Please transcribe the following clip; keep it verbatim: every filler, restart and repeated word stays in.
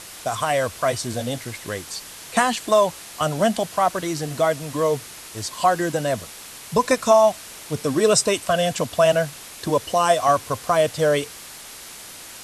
the higher prices and interest rates. Cash flow on rental properties in Garden Grove is harder than ever. Book a call with the Real Estate Financial Planner to apply our proprietary